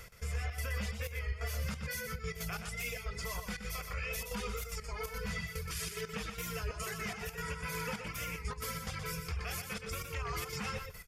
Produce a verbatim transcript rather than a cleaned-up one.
Das ist die Antwort. Revolution. Wir sind die Leiter.